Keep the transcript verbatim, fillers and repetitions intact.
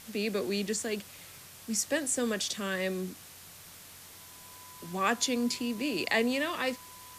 be, but we just, like, we spent so much time watching T V. And, you know, I